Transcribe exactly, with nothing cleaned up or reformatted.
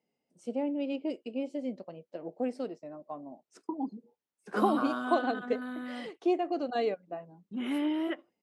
知り合いのイギイギリス人とかに言ったら怒りそうですね。なんかあの、スコーンスコーンいっこなんてああ。聞いたことないよみたいな。ね。